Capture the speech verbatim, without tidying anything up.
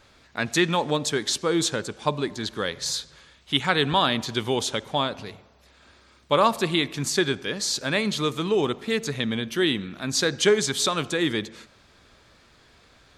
and did not want to expose her to public disgrace, he had in mind to divorce her quietly. But after he had considered this, an angel of the Lord appeared to him in a dream and said, "Joseph, son of David,